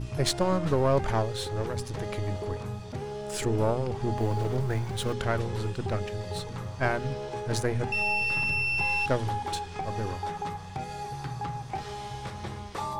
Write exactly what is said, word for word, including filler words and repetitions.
They stormed the royal palace and arrested the king and queen, threw all who bore noble names or titles into dungeons, and, as they had government of their own,